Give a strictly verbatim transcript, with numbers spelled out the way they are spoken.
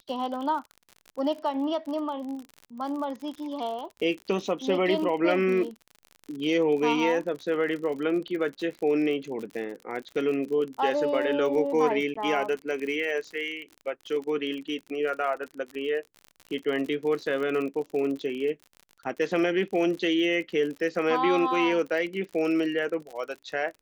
कह लो ना, उन्हें करनी अपनी मन मर्जी की है। एक तो सबसे बड़ी प्रॉब्लम ये हो गई है, सबसे बड़ी प्रॉब्लम कि बच्चे फोन नहीं छोड़ते हैं आजकल। उनको जैसे बड़े लोगों को रील की आदत लग रही है, ऐसे ही बच्चों को रील की इतनी ज्यादा आदत लग गई है कि ट्वेंटी फोर सेवन उनको फोन चाहिए। खाते समय भी फोन चाहिए, खेलते समय भी उनको ये होता है कि फोन मिल जाए तो बहुत अच्छा है।